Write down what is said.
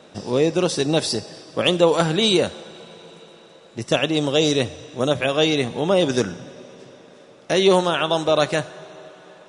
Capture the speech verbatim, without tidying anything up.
ويدرس لنفسه وعنده أهلية لتعليم غيره ونفع غيره وما يبذل، أيهما أعظم بركة؟